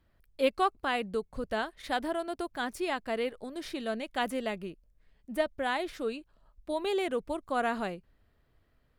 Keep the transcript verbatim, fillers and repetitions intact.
একক পায়ের দক্ষতা সাধারণত কাঁচি আকারের অনুশীলনে কাজে লাগে, যা প্রায়শই পোমেলের ওপর করা হয়।